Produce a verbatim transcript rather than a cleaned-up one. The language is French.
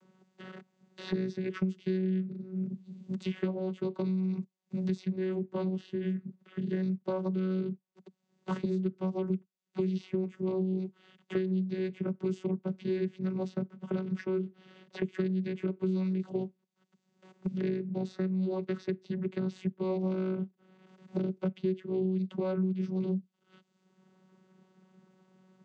C'est quelque chose qui est différent, tu vois, comme dessiner ou peindre aussi. Il y a une part de prise de parole ou de position, tu vois, où tu as une idée, tu la poses sur le papier, et finalement c'est à peu près la même chose. C'est que tu as une idée, tu la poses dans le micro. Et bon, c'est moins perceptible qu'un support euh, euh, papier, tu vois, ou une toile ou des journaux.